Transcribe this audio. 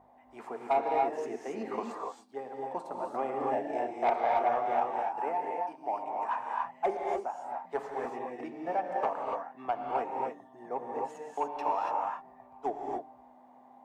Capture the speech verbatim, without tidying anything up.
y fue padre de siete hijos, Guillermo, José Manuel, Daniel, Carla, Claudia, Andrea y Mónica. Aiza, que fue el primer actor, Manuel López Ochoa. Tú.